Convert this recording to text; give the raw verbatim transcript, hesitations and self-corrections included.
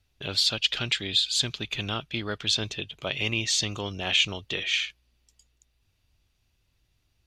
of such countries simply cannot be represented by any single national dish.